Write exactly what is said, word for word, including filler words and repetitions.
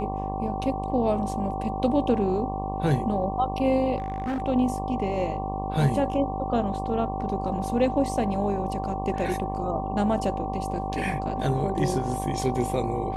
いや、結構あの、そのペットボトルはい。のおまけ、本当に好きで、はい。お茶券とかのストラップとかも、それ欲しさに多いお茶買ってたりとか、生茶とでしたっけなんか、あの、そういう、一緒です、一緒です。あの、